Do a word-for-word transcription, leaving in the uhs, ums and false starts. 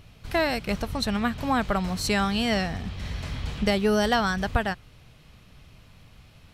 Que, que esto funciona más como de promoción y de, de ayuda a la banda para